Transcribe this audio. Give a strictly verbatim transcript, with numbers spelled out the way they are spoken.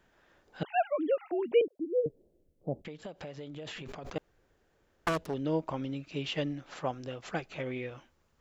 Frustrated passengers reported little to no communication from the flight carrier.